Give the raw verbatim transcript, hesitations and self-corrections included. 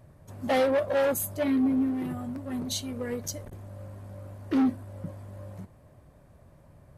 They were all standing around when she wrote it.